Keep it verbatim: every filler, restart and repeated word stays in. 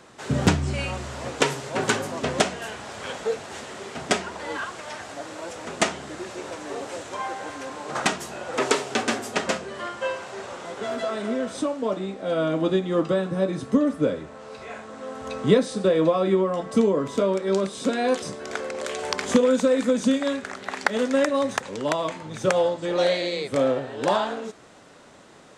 I hear somebody uh, within your band had his birthday yesterday while you were on tour, so it was sad. Zullen we eens even zingen in het Nederlands? Lang zal die leven, lang